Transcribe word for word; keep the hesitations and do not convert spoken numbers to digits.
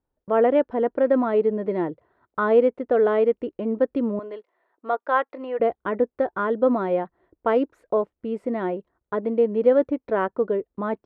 വളരെ ഫലപ്രദമായിരുന്നതിനാൽ ആയിരത്തി തൊള്ളായിരത്തി എൺപത്തിമൂന്നിൽ മക്കാർട്ട്നിയുടെ അടുത്ത ആൽബമായ പൈപ്സ് ഓഫ് പീസിനായി അതിൻ്റെ നിരവധി ട്രാക്കുകൾ മാറ്റി